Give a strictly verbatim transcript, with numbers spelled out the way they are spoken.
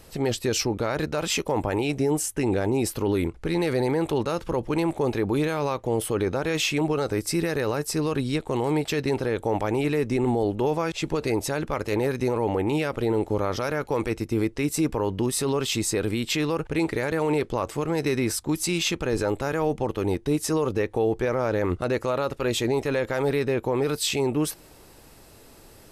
meșteșugari, dar și companii din stânga Nistrului. Prin evenimentul dat propunem contribuirea la consolidarea și îmbunătățirea relațiilor economice dintre companiile din Moldova și potențiali parteneri din România prin încurajarea competitivității produselor și serviciilor, prin crearea unei platforme de discuții și prezentarea oportunităților de cooperare, a declarat președintele Camerei de Comerț și Industrie